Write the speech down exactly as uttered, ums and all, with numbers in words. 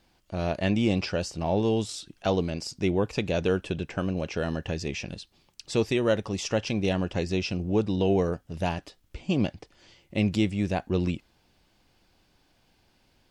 uh, and the interest and all those elements, they work together to determine what your amortization is. So theoretically, stretching the amortization would lower that payment and give you that relief.